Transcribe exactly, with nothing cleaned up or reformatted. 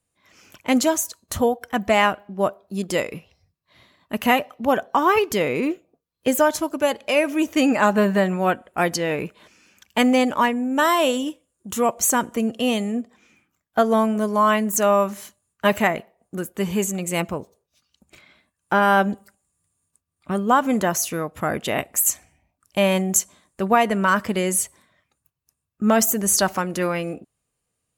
and just talk about what you do. Okay, what I do is I talk about everything other than what I do. And then I may drop something in along the lines of, okay, here's an example. Um, I love industrial projects, and the way the market is, most of the stuff I'm doing